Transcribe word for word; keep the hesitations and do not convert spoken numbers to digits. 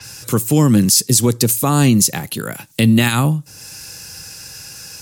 Performance is what defines Acura. And now,